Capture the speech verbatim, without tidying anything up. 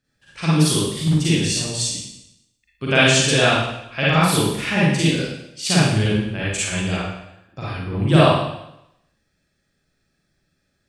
他们所听见的消息。不单是这样，还把所看见的向人来传扬，把荣耀